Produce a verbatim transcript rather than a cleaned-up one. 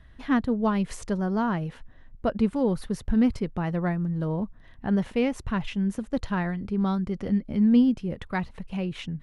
He had a wife still alive, but divorce was permitted by the Roman law, and the fierce passions of the tyrant demanded an immediate gratification.